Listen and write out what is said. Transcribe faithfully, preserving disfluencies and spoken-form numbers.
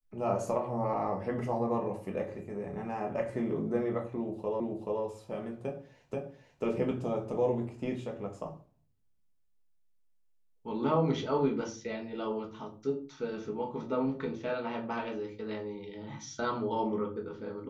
لا الصراحة ما بحبش اقعد اجرب في الاكل كده، يعني انا الاكل اللي قدامي باكله وخلاص وخلاص، فاهم انت؟ انت بتحب الت- التجارب الكتير شكلك، صح؟ والله هو مش قوي، بس يعني لو اتحطيت في في الموقف ده ممكن فعلا احب حاجه زي كده، يعني احسها مغامره كده، فاهم؟